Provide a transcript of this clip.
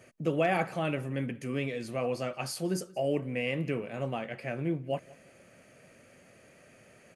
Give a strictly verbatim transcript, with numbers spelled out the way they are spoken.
the way I kind of remember doing it as well was like I saw this old man do it, and I'm like, okay, let me watch.